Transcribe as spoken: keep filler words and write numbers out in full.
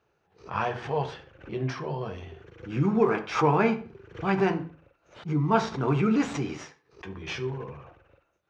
I fought in Troy. You were at Troy? Why then, you must know Ulysses. To be sure.